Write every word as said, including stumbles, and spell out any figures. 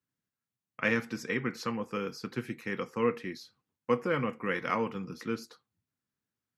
I have disabled some of the certificate authorities, but they are not grayed out in this list.